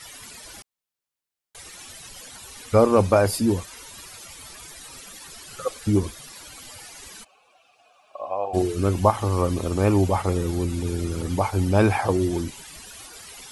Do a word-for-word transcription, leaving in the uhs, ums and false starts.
جرب بقى سيوه. جرب سيوه. اه وهناك بحر مرمال وبحر والبحر الملح